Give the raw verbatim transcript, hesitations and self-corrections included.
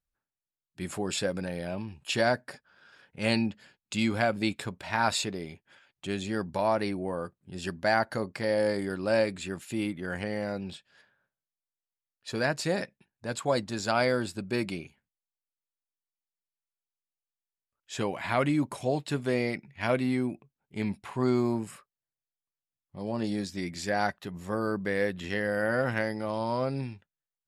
before seven a.m.? Check. And do you have the capacity? Does your body work? Is your back okay? Your legs, your feet, your hands? So that's it. That's why desire is the biggie. So how do you cultivate? How do you improve? I want to use the exact verbiage here. Hang on.